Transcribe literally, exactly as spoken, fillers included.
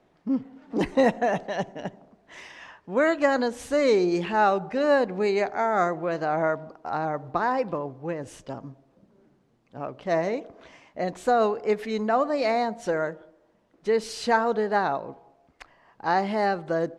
We're going to see how good we are with our, our Bible wisdom, okay? And so if you know the answer, just shout it out. I have the